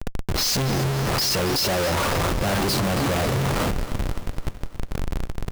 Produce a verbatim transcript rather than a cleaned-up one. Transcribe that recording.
See, said Sarah, that is not right.